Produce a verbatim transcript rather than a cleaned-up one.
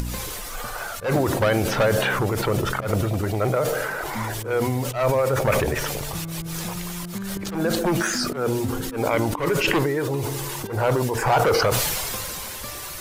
Ja gut, mein Zeithorizont ist gerade ein bisschen durcheinander, ähm, aber das macht ja nichts. Ich bin letztens ähm, in einem College gewesen und habe über Vaterschaft